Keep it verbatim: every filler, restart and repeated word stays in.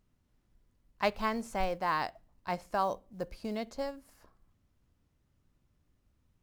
I can say that I felt the punitive